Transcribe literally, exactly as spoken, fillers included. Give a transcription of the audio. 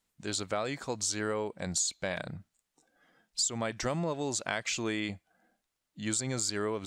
there's a value called zero and span. So my drum level is actually using a zero of